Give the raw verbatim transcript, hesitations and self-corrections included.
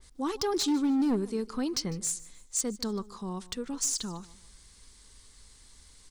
"Why don't you renew the acquaintance?" said Dólokhov to Rostov.